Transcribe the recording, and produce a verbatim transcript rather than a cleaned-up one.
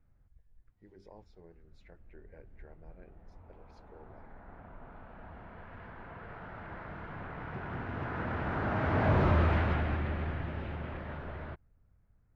He was also an instructor at Dramata della Scuola.